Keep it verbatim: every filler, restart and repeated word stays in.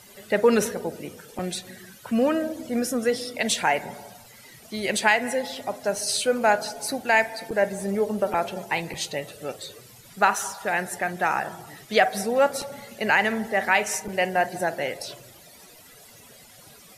der Bundesrepublik. Und Kommunen, die müssen sich entscheiden. Die entscheiden sich, ob das Schwimmbad zubleibt oder die Seniorenberatung eingestellt wird. Was für ein Skandal. Wie absurd in einem der reichsten Länder dieser Welt.